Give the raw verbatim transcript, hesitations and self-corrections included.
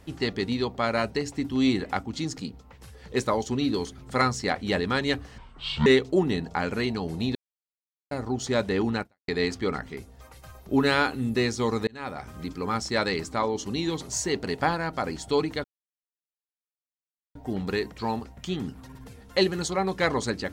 pedido para destituir a Kuczynski. Estados Unidos, Francia y Alemania se unen al Reino Unido a Rusia de un ataque de espionaje. Una desordenada diplomacia de Estados Unidos se prepara para histórica cumbre Trump-Kim. El venezolano Carlos El Chaco